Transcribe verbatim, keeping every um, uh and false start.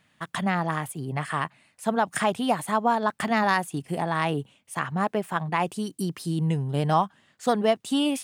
ลัคนาราศีนะคะสำหรับใครที่อยากทราบว่าลัคนาราศีคืออะไรสามารถไปฟังได้ที่ อี พี หนึ่งเลยเนาะส่วนเว็บที่